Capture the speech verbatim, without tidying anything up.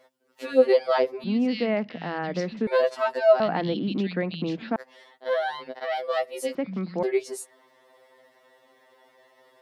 food and live music. Uh, there's food oh, and the Eat Me, Drink Me, Try. Um, and live music from four thirty to